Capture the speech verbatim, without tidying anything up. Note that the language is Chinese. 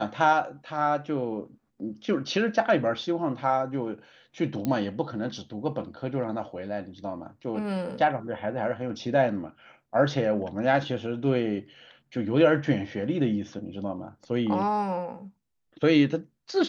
啊，他他就就其实家里边希望他就去读嘛，也不可能只读个本科就让他回来，你知道吗？就家长对孩子还是很有期待的嘛，而且我们家其实对就有点卷学历的意思，你知道吗？所以哦，所以他至